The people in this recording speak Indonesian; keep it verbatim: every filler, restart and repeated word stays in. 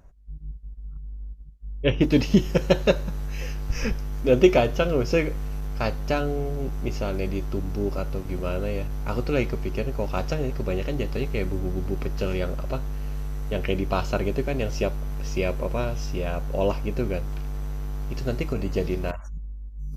Ya itu dia. Nanti kacang maksudnya kacang misalnya ditumbuk atau gimana ya, aku tuh lagi kepikiran kalau kacang ini kebanyakan jatuhnya kayak bumbu-bumbu pecel yang apa, yang kayak di pasar gitu kan, yang siap siap apa siap olah gitu kan, itu nanti kalau dijadiin nasi.